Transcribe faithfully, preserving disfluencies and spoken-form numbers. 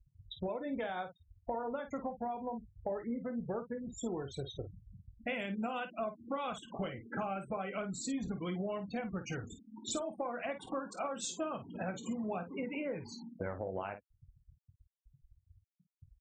exploding gas, or electrical problem, or even burping sewer system. And not a frostquake caused by unseasonably warm temperatures. So far, experts are stumped as to what it is. Their whole life.